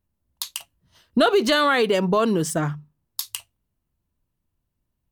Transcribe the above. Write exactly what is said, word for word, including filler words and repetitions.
No be January dem born no sir.